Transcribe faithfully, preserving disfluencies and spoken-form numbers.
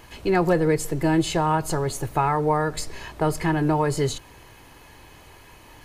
You know, whether it's the gunshots or it's the fireworks, those kind of noises.